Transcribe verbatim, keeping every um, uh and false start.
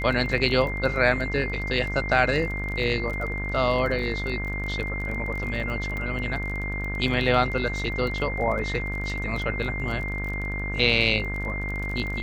Bueno, entre que yo realmente estoy hasta tarde eh, con la computadora y eso, y no sé, por ejemplo, me acuesto medianoche, una de la mañana, y me levanto a las siete, ocho, o a veces, si tengo suerte, a las nueve. Eh, bueno, y, y